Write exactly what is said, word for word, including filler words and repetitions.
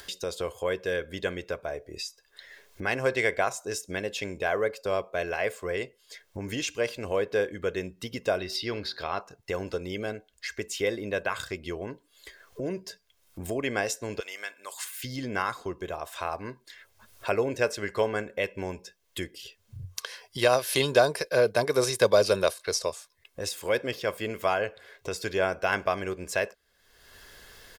dass du auch heute wieder mit dabei bist. Mein heutiger Gast ist Managing Director bei Liferay und wir sprechen heute über den Digitalisierungsgrad der Unternehmen, speziell in der Dachregion und wo die meisten Unternehmen noch viel Nachholbedarf haben. Hallo und herzlich willkommen, Edmund Dück. Ja, vielen Dank. Äh, danke, dass ich dabei sein darf, Christoph. Es freut mich auf jeden Fall, dass du dir da ein paar Minuten Zeit